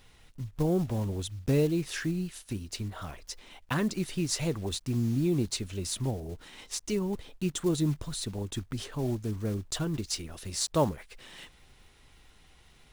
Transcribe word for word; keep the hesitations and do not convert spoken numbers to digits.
Bon-Bon was barely three feet in height, and if his head was diminutively small, still it was impossible to behold the rotundity of his stomach.